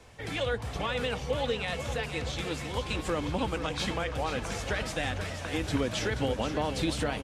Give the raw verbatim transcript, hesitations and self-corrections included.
Fielder, Twyman holding at second. She was looking for a moment like she might want to stretch that into a triple. One ball, two strikes.